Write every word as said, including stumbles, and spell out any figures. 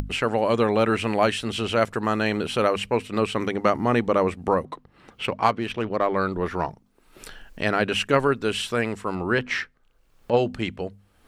several other letters and licenses after my name that said I was supposed to know something about money, but I was broke. So obviously what I learned was wrong. And I discovered this thing from rich old people